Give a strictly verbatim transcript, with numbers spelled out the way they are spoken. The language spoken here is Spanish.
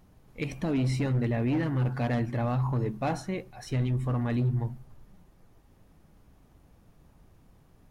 Esta visión de la vida marcará el trabajo de Pace hacia el informalismo.